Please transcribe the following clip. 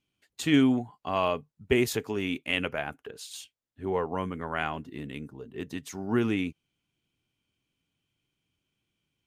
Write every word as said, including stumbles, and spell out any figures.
to uh, basically Anabaptists who are roaming around in England. It, it's really